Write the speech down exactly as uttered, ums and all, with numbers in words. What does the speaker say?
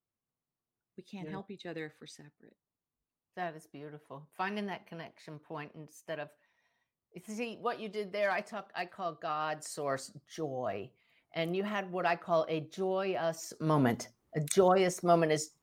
We can't yeah. help each other if we're separate. That is beautiful. Finding that connection point instead of, see what you did there. I talk, I call God source joy. And you had what I call a joyous moment. A joyous moment is